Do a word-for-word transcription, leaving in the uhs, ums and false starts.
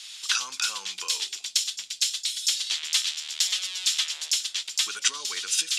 Compound bow. With a draw weight of fifty